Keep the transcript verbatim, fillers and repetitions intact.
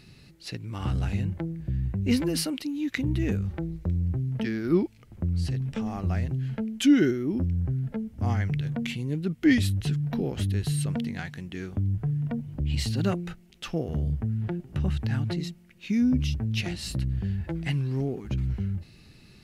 said Ma Lion. "Isn't there something you can do?" "Do?" said Pa Lion. "Do? I'm the king of the beasts. Of course there's something I can do." He stood up tall, puffed out his huge chest, and roared,